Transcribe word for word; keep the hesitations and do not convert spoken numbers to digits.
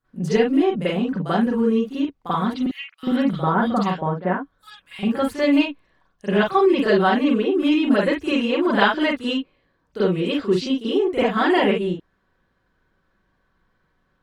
جب میں بینک بند ہونے کے پانچ منٹ بعد وہاں پہنچا، بینک افسر نے رقم نکلوانے میں میری مدد کے لیے مداخلت کی تو میری خوشی کی انتہا نہ رہی۔